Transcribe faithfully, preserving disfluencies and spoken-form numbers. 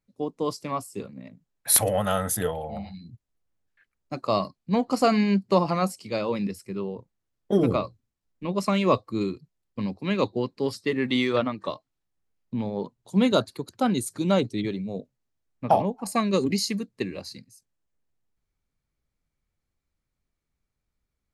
高騰してますよね。そうなんですよ。うん、なんか、農家さんと話す機会が多いんですけど、なんか、農家さん曰く、この米が高騰している理由は、なんか、この米が極端に少ないというよりも、なんか農家さんが売り渋ってるらしいんです。